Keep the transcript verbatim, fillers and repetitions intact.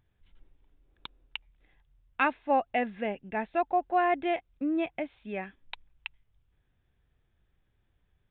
Afɔ eve gasɔ kɔkɔ aɖe nye esia.